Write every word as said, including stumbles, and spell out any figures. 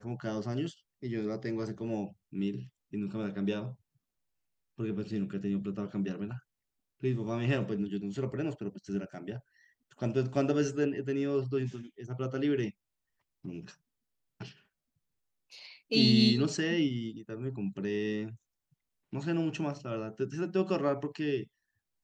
como cada dos años y yo la tengo hace como mil y nunca me la he cambiado, porque pues sí, nunca he tenido plata para cambiármela. Y mi papá me dijeron, pues no, yo no se lo ponemos, pero pues usted se la cambia. ¿Cuántas, cuántas veces ten- he tenido doscientos esa plata libre? Nunca. Y no Y sé, y, y también me compré, no sé, no mucho más, la verdad. Te, te- tengo que ahorrar porque